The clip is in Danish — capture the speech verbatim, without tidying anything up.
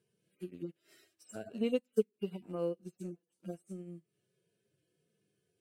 Så et lille tip det her med, hvis man er sådan,